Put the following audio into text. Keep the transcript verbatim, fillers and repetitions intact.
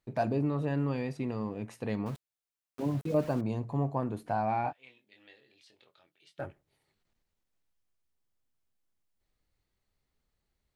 que tal vez no sean nueve, sino extremos. No iba tan bien como cuando estaba el, el me- el centrocampista.